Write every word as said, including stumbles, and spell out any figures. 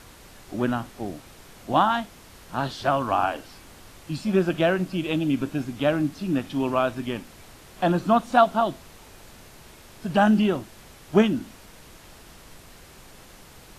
We're not full. Why? I shall rise. You see, there's a guaranteed enemy, but there's a guaranteeing that you will rise again. And it's not self-help. It's a done deal. Win.